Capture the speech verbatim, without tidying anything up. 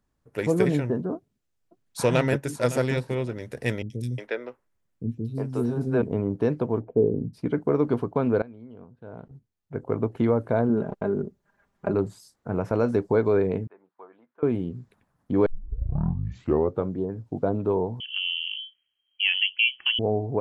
¿Solo PlayStation. Nintendo? Ah, Solamente entonces ha salido solamente juegos de Ninte- en Ni- Nintendo. Nintendo. Entonces debe ser de- en Nintendo, porque sí recuerdo que fue cuando era niño. O sea, recuerdo que iba acá al, al- a los, a las salas de juego de, de mi pueblito y, y bueno, yo también jugando, como